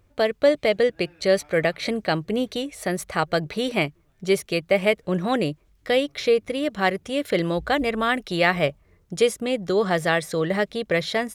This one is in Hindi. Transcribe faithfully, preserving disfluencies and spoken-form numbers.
purple payable pictures production company की संस्थापक भी हैं, जिसके तहत उन्होंने कई क्षेत्रीय भारतीय फिल्मों का निर्माण किया है, जिसमें दो हजार सोलह की प्रशंस